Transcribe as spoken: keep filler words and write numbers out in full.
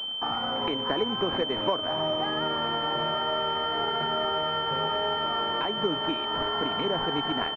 El talento se desborda. Idol Kids, primera semifinal.